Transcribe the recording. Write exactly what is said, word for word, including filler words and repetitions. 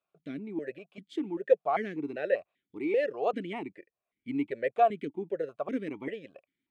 தண்ணி ஒழுகி கிச்சன் முழுக்க பாழாகிறதுனால ஒரே ரோதனையா இருக்கு. இன்னைக்கு மெக்கானிக்க கூப்பிடுறத தவிர வேற வழி இல்ல.